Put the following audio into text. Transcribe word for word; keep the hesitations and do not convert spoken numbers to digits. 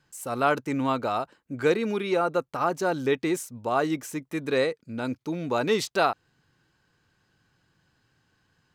Salad ತಿನ್ವಾಗ ಗರಿಮುರಿಯಾದ ತಾಜಾ lettuce ಬಾಯಿಗ್ ಸಿಗ್ತಿದ್ರೆ ನಂಗ್ ತುಂಬಾನೇ ಇಷ್ಟ.